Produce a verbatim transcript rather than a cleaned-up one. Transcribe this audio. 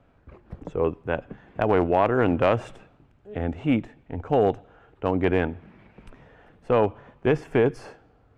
So that, that way water and dust and heat and cold don't get in. So this fits